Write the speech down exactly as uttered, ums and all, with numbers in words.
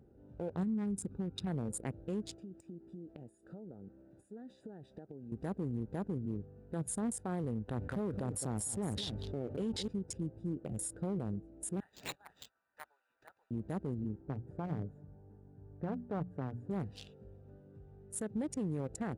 or online support channels at h t t p s colon slash slash w w w dot saucefiling dot co dot sauce slash or h t t p s colon slash w w w dot five gov dot sauce slash. Submitting your tax